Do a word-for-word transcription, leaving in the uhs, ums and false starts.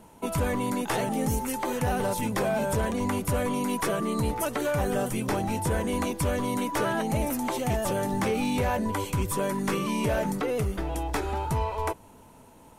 Turning it, I can't sleep without you, girl. You turning it, turning it, turning it. I love you when you turning it, turning it, turning it. You turn me on, you turn me on.